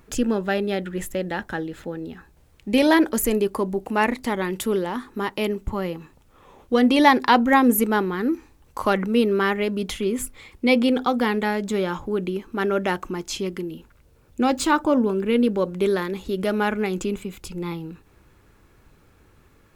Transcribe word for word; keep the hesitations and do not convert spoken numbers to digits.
timo Vineyard Reseda, California. Dylan osendiko buk mar Tarantula ma en poem. Wuon Dylan, Abram Zimmerman, kod min mare Beatrice ne gin oganda Jo-Yahudi manodak machiegni. Nochako luongre ni Bob Dylan higa mar nineteen fifty-nine.